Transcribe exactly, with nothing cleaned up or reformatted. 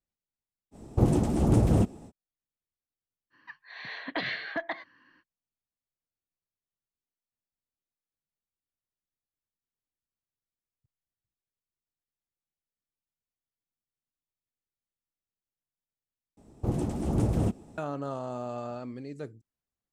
انا من ايدك